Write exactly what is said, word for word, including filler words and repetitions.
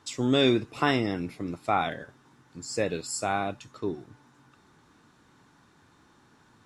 Let's remove the pan from the fire and set it aside to cool.